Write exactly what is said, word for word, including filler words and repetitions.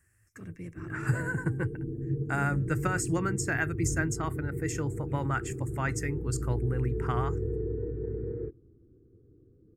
It's got to be about um, the first woman to ever be sent off in an official football match for fighting was called Lily Parr.